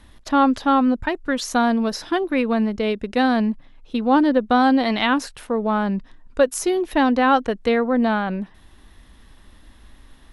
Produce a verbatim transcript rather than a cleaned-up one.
Tom Tom the piper's son was hungry when the day begun. He wanted a bun and asked for one, but soon found out that there were none.